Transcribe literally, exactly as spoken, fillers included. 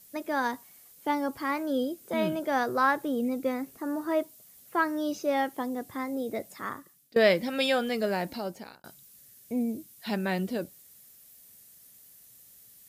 那个 Frangipani 在那个 lobby 那边、嗯、他们会放一些 Frangipani 的茶，对，他们用那个来泡茶，嗯，还蛮特别。